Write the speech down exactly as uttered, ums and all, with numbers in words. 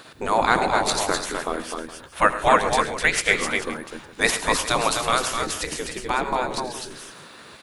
No animals were sacrificed, for according to the text stated, this custom was first instituted by Moses.